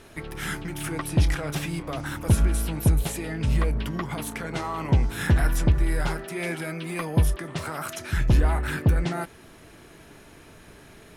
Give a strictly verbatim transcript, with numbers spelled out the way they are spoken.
Mit vierzig Grad Fieber, was willst du uns erzählen hier? Du hast keine Ahnung. R Z M D hat dir den Virus gebracht, ja, danach